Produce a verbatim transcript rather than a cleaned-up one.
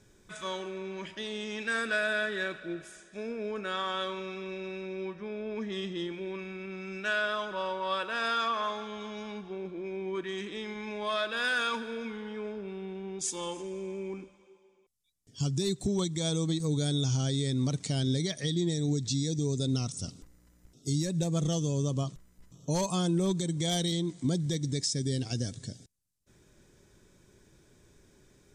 كفروا حين لا يكفون عن وجوههم النار ولا عن ظهورهم ولا هم ينصرون hadday kuwa gaaloobay ogaan lahaayeen markaan laga celinayn wajiyadooda naarta iyo dhabarradoodaba oo aan loo gargaarin ma degdegsadeen cadaabka